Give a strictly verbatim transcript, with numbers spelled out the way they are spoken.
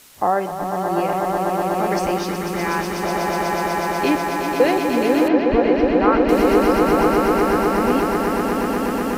are the uh, conversations that it's good news, but it's not good news.